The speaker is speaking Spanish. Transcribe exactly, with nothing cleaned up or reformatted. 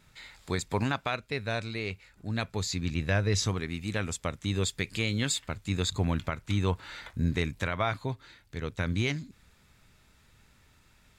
pues por una parte darle una posibilidad de sobrevivir a los partidos pequeños, partidos como el Partido del Trabajo, pero también